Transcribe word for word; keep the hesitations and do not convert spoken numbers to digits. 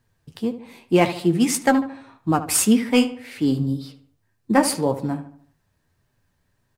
и архивистом Мапсихой Феней. Дословно.